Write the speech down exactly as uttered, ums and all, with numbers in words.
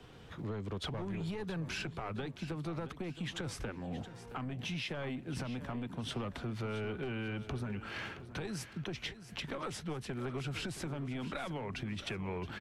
we Wrocławiu. To był jeden przypadek i to w dodatku jakiś czas temu, a my dzisiaj zamykamy konsulat w y, Poznaniu. To jest dość ciekawa sytuacja, dlatego że wszyscy wam biją brawo oczywiście, bo